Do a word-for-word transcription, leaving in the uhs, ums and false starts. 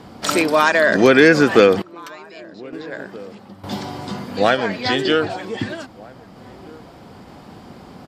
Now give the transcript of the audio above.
See water. What is it though? Lime and ginger. Lime and ginger?